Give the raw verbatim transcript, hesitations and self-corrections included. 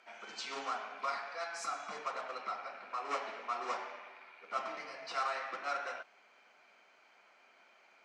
berciuman, bahkan sampai pada meletakkan kemaluan di kemaluan, tetapi dengan cara yang benar dan